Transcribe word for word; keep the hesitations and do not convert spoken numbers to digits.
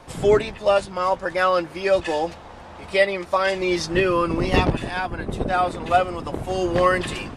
forty plus mile per gallon vehicle. You can't even find these new, and we happen to have in a two thousand eleven with a full warranty.